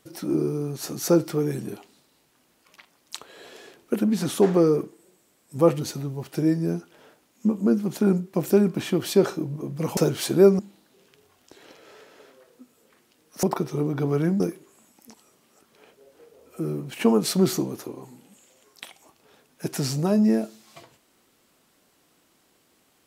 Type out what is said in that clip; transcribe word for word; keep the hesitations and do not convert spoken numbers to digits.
Царь-творение. В этом есть особая важность этого повторения. Мы это повторяем, повторяем почти у всех брахот. Царь Вселенной. Вот, о котором мы говорим. В чем это смысл этого? Это знание